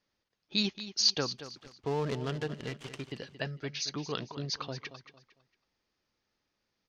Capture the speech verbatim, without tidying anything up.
Heath Stubbs, born in London and educated at Bembridge School and Queen's College, Oxford.